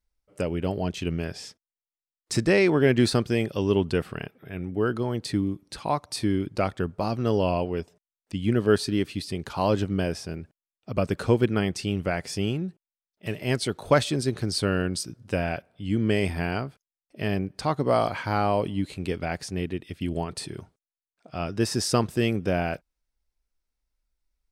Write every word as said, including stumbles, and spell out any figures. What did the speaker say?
that we don't want you to miss. Today, we're going to do something a little different, and we're going to talk to Doctor Bhavna Lal with the University of Houston College of Medicine about the COVID nineteen vaccine and answer questions and concerns that you may have and talk about how you can get vaccinated if you want to. Uh, this is something that